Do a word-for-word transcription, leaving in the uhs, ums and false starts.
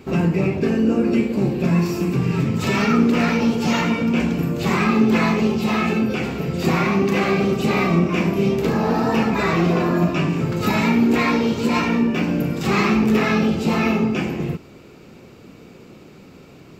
Bagai telur dikupas. Jam dari jam, jam dari jam, jam dari jam nanti terbayo. Jam dari jam, jam dari jam.